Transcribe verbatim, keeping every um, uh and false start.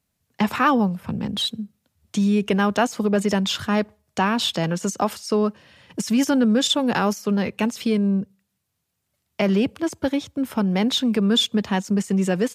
Erfahrungen von Menschen, die genau das, worüber sie dann schreibt, darstellen. Es ist oft so, es ist wie so eine Mischung aus so eine ganz vielen Erlebnisberichten von Menschen gemischt mit halt so ein bisschen dieser